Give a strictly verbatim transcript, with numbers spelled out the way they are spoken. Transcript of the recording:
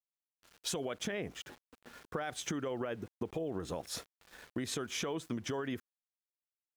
So what changed? Perhaps Trudeau read the poll results. Research shows the majority of